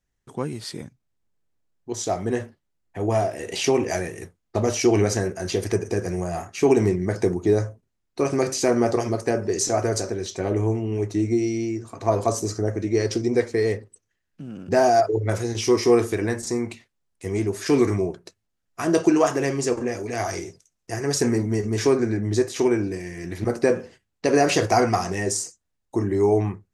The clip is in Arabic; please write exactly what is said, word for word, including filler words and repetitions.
كويس يعني. بص يا عمنا، هو الشغل يعني طبيعه الشغل مثلا انا شايف ثلاث ثلاث انواع شغل من المكتب وكده. تروح المكتب تشتغل، ما تروح مكتب سبع ثمان ساعات اللي تشتغلهم وتيجي تخلص تاسكك وتيجي تشوف دنيتك في ايه. مم. ده مثلا شغل شغل الفريلانسنج جميل. وفي شغل الريموت عندك كل واحده لها ميزه ولها ولها عيب. يعني مثلا من من من شغل ميزات الشغل اللي في المكتب، انت يا باشا بتتعامل مع ناس كل يوم.